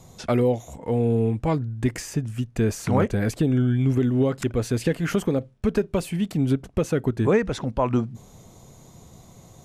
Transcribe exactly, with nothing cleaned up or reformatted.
Alors, on parle d'excès de vitesse ce ouais. matin. Est-ce qu'il y a une nouvelle loi qui est passée ? Est-ce qu'il y a quelque chose qu'on n'a peut-être pas suivi, qui nous est peut-être passé à côté ? Oui, parce qu'on parle de